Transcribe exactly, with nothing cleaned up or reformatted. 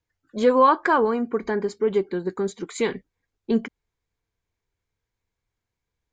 Llevó a cabo importantes proyectos de construcción, incluyendo